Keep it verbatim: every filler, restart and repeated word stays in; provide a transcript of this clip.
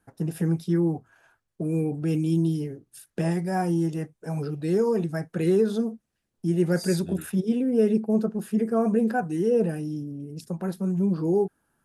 Aquele filme que o, o Benigni pega e ele é, é um judeu, ele vai preso, e ele vai preso com o Sim. filho, e aí ele conta pro filho que é uma brincadeira, e eles estão participando de um jogo.